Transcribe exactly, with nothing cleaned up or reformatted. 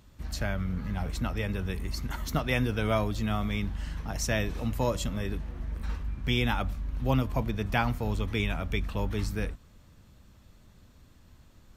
But, um, you know, it's not the end of the it's not, it's not the end of the road. You know what I mean? Like I said, unfortunately, being at a, one of probably the downfalls of being at a big club is that